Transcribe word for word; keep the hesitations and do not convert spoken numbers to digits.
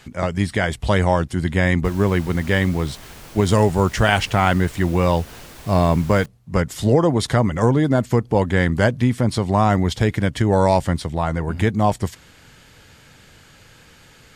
Uh, these guys play hard through the game, but really when the game was was over, trash time, if you will. Um, but but Florida was coming early in that football game. That defensive line was taking it to our offensive line. They were getting off the